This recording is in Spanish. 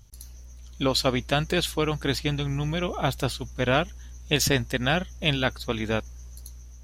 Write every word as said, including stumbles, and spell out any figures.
Los habitantes fueron creciendo en número hasta superar el centenar en la actualidad.